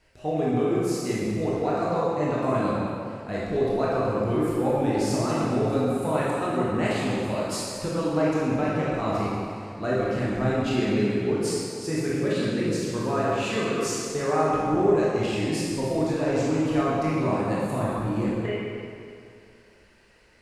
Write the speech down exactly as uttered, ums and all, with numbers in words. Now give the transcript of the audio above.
Polling booths in Port Waikato and Ireland. A Port Waikato booth robbed me assigned more than five hundred national votes to the Leighton Baker Party. Labor campaign chair Lee Woods says the question needs to provide assurance there aren't broader issues before today's recount deadline at five p m